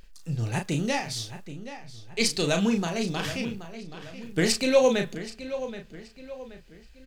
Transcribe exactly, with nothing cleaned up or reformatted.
No la tengas. No la tengas. Esto da muy mala imagen. Pero es que luego me... Pero es que luego me... Pero es que luego me... Pero es que